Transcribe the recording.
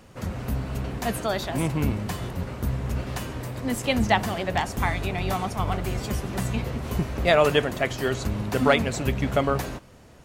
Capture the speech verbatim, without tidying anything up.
That's delicious. Mm-hmm. The skin's definitely the best part. You know, you almost want one of these just with the skin. Yeah, and all the different textures, the brightness mm-hmm. of the cucumber.